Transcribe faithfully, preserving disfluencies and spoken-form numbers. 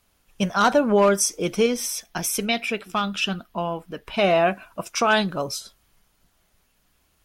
In other words, it is a symmetric function of the pair of triangles.